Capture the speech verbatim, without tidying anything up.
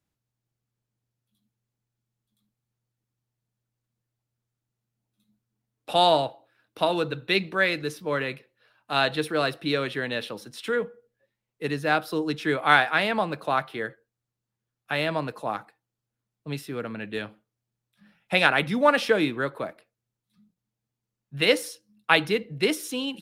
Paul, Paul with the big braid this morning. Uh, just realized P O is your initials. It's true. It is absolutely true. All right. I am on the clock here. I am on the clock. Let me see what I'm going to do. Hang on. I do want to show you real quick. This, I did this scene.